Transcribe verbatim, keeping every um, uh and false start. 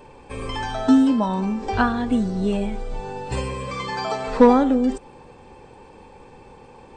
伊蒙阿利耶婆卢